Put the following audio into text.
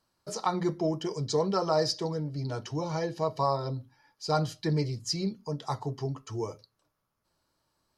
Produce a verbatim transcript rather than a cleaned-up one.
Angebote und Sonderleistungen wie Naturheilverfahren, sanfte Medizin und Akupunktur.